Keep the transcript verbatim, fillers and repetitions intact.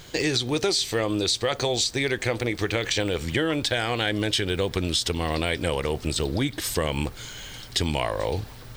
is with us from the Spreckels Theater Company production of Urinetown. I mentioned it opens tomorrow night. No, it opens a week from tomorrow.